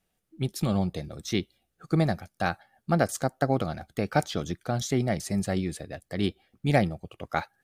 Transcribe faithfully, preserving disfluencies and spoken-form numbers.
みっつの論点のうち含めなかったまだ使ったことがなくて価値を実感していない潜在ユーザーであったり、未来のこととか